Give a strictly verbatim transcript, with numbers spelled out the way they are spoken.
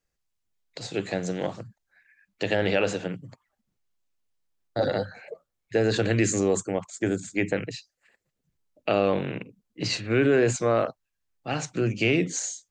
Das würde keinen Sinn machen. Der kann ja nicht alles erfinden. Äh, der hat ja schon Handys und sowas gemacht. Das geht, das geht ja nicht. Ähm, ich würde jetzt mal. War das Bill Gates?